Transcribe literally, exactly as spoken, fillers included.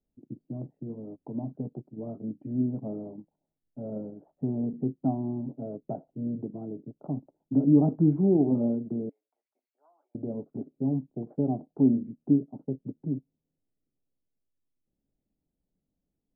Des questions sur euh, comment faire pour pouvoir réduire euh, euh, ces, ces temps euh, passés devant les écrans. Donc, il y aura toujours euh, des, des réflexions pour faire, pour éviter en fait le pire.